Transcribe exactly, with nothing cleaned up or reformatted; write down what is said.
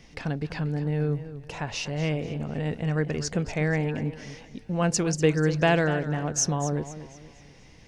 kind of become the new cachet, you know, and, and everybody's comparing, and once it was bigger is better, and now it's smaller.